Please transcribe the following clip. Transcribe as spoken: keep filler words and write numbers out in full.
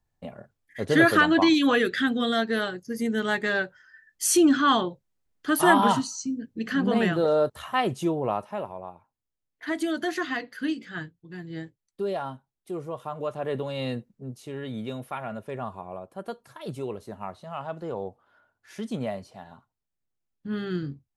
电影儿，呃，真其实的非常棒韩国电影我有看过那个最近的那个《信号》，它虽然不是啊。新的，你看过没那有？个太旧了，太老了。太旧了，但是还可以看，我感觉。对呀，就是说韩国它这东西，嗯，其实已经发展的非常好了。它它太旧了，信号信号还不得有十几年以前啊。嗯。